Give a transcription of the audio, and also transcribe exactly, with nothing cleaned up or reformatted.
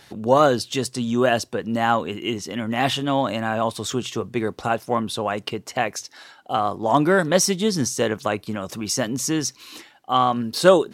was just the U S, but now it is international. And I also switched to a bigger platform so I could text uh, longer messages instead of like, you know, three sentences. Um, so